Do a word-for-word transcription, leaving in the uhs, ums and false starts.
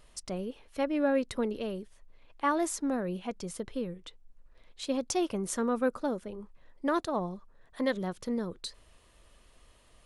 Day, February twenty-eighth, Alice Murray had disappeared. She had taken some of her clothing, not all, and had left a note.